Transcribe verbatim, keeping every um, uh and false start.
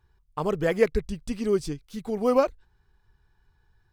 আমার ব্যাগে একটা টিকটিকি রয়েছে। কী করবো এবার?